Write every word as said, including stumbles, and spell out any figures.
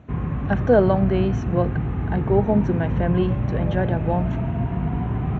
After a long day's work, I go home to my family to enjoy their warmth